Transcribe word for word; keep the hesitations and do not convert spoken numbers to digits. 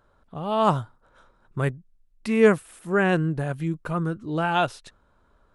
Ah, my dear friend, have you come at last?